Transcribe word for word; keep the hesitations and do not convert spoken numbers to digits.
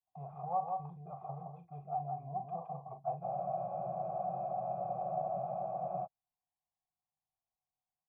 Der Vortrieb erfolgt durch einen Motor und Propeller.